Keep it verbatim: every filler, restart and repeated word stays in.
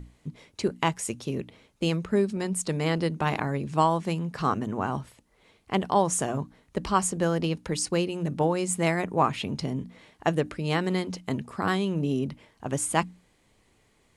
to execute the improvements demanded by our evolving Commonwealth, and also the possibility of persuading the boys there at Washington of the preeminent and crying need of a second